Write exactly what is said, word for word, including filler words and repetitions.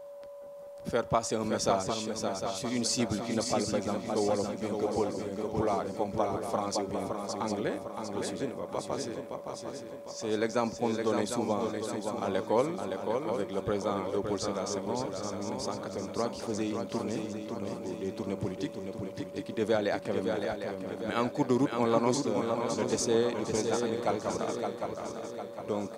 faire passer un message, un message sur une cible qui ne parle par exemple que wolof, bien que pël, bien que pulaar, qu'on parle français ou bien anglais, le sujet ne va pas passer. C'est l'exemple qu'on nous donnait souvent à l'école, avec le président Léopold Sédar Senghor en mille neuf cent quatre-vingt-trois qui faisait une tournée, des tournées politiques, et qui devait aller à Kébémer. Mais en cours de route, on l'annonce le décès du président Amilcar Cabral. Donc,